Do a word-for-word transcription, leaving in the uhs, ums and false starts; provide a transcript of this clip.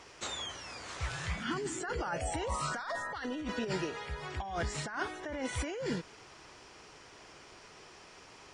हम सब आज से साफ पानी ही पिएंगे और साफ तरह से